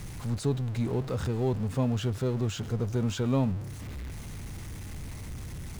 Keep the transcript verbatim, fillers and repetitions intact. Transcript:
קבוצות פגיעות אחרות. מופר משה פרדו שכתבתנו שלום.